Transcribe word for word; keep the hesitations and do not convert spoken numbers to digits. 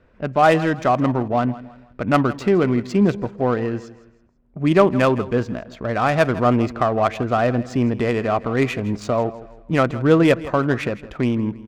advisor, job number one. But number two, and we've seen this before, is we don't know the business, right? I haven't run these car washes. I haven't seen the day-to-day operations. So, you know, it's really a partnership between